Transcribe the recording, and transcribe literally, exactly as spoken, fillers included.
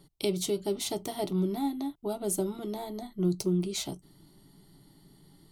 Ebicweka bishatu ahari munaana waabazamu munaana nootunga ishatu.